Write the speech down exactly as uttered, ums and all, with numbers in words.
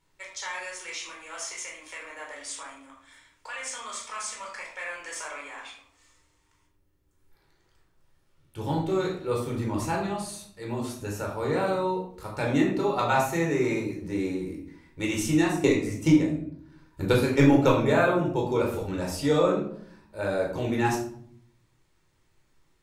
Chagas, leishmaniose e enfermedad del sueño. ¿Cuáles son los próximos que esperan desarrollar? Durante los últimos años hemos desarrollado tratamiento a base de, de medicinas que existían. Entonces hemos cambiado un poco la formulación, uh, combinas